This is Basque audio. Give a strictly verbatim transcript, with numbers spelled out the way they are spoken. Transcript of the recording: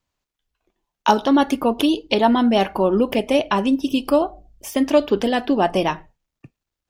Automatikoki eraman beharko lukete adin txikiko zentro tutelatu batera.